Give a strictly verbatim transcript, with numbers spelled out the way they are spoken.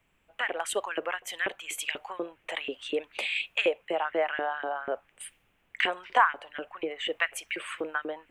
per la sua collaborazione artistica con Tricky e per aver uh, cantato in alcuni dei suoi pezzi più fondamentali